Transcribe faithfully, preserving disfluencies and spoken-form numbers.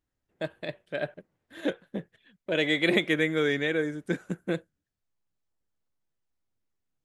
Claro. Para que crean que tengo dinero, dices tú.